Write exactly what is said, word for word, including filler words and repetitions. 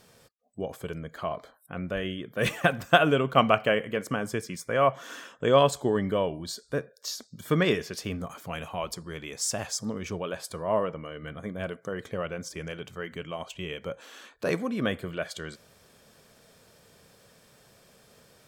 Watford in the cup, and they they had that little comeback against Man City. So they are they are scoring goals. That for me, it's a team that I find hard to really assess. I'm not really sure what Leicester are at the moment. I think they had a very clear identity and they looked very good last year. But Dave, what do you make of Leicester? As